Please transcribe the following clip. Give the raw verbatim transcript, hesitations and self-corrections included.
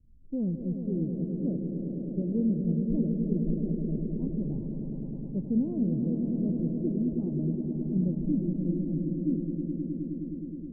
Form a series of flips that Wilmington put to the successful acrobat, the finale of which was the shooting problem in the previously executed.